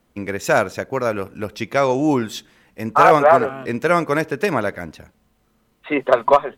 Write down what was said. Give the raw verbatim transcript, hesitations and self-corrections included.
ingresar, ¿se acuerda? Los, los Chicago Bulls entraban, ah, claro. con, entraban con este tema a la cancha. Sí, tal cual.